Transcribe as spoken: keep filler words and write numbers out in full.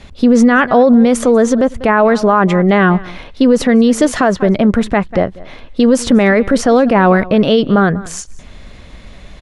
He was not old Miss Elizabeth Gower's lodger now. He was her niece's husband in perspective. He was to marry Priscilla Gower in eight months.